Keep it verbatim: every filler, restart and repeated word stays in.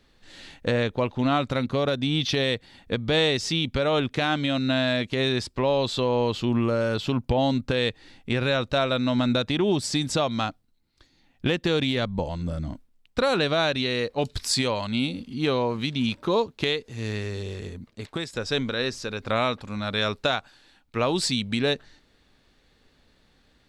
Eh, qualcun altro ancora dice eh, beh sì, però il camion eh, che è esploso sul, sul ponte in realtà l'hanno mandato i russi. Insomma, le teorie abbondano. Tra le varie opzioni io vi dico che, eh, e questa sembra essere tra l'altro una realtà plausibile,